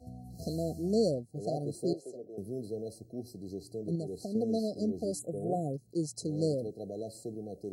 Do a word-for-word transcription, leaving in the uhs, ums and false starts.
cannot live without increasing. Bem-vindos ao nosso curso de gestão de operações. And the fundamental impulse of life is to live.